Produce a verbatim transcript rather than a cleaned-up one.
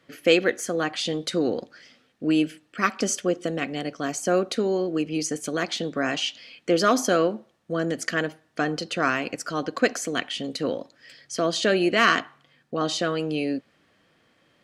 favorite selection tool. We've practiced with the magnetic lasso tool. We've used the selection brush. There's also one that's kind of fun to try. It's called the quick selection tool. So I'll show you that while showing you